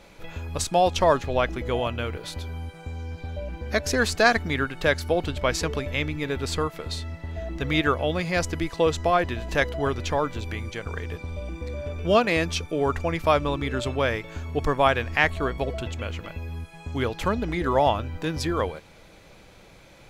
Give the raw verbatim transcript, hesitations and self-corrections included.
A small charge will likely go unnoticed. X-Air's static meter detects voltage by simply aiming it at a surface. The meter only has to be close by to detect where the charge is being generated. One inch or twenty-five millimeters away will provide an accurate voltage measurement. We'll turn the meter on, then zero it.